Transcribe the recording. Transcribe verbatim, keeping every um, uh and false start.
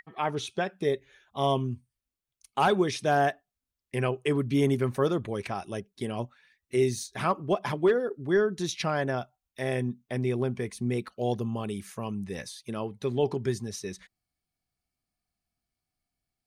I respect it. Um, I wish that, you know, it would be an even further boycott. Like, you know, is how, what, how, where, where does China and, and the Olympics make all the money from this? You know, the local businesses.